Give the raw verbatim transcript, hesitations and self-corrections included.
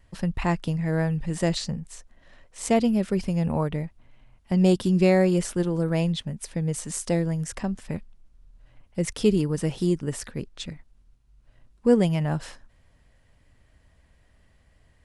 and packing her own possessions, setting everything in order, and making various little arrangements for Missus Sterling's comfort, as Kitty was a heedless creature, willing enough,